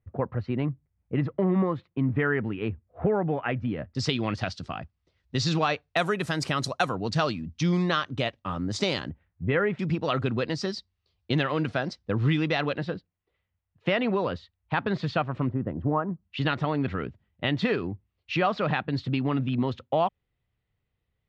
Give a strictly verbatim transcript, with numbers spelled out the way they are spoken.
court proceeding, it is almost invariably a horrible idea to say you want to testify. This is why every defense counsel ever will tell you, do not get on the stand. Very few people are good witnesses in their own defense. They're really bad witnesses. Fani Willis happens to suffer from two things. One, she's not telling the truth. And two, she also happens to be one of the most awful